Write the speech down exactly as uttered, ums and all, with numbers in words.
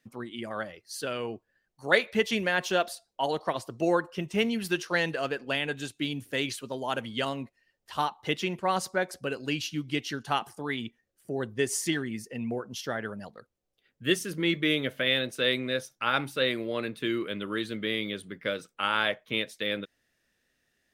three E R A. So great pitching matchups all across the board. Continues the trend of Atlanta just being faced with a lot of young top pitching prospects, but at least you get your top three for this series in Morton, Strider, and Elder. This is me being a fan and saying this. I'm saying one and two, and the reason being is because I can't stand the